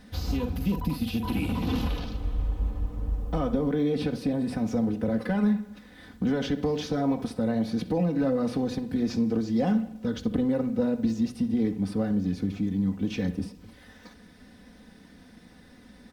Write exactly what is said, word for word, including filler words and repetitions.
две тысячи три. А, добрый вечер, всем, здесь ансамбль «Тараканы». В ближайшие полчаса мы постараемся исполнить для вас восемь песен «Друзья», так что примерно до без десяти девять мы с вами здесь в эфире, не выключайтесь.